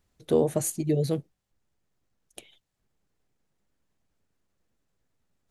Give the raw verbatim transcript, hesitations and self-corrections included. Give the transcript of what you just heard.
molto fastidioso.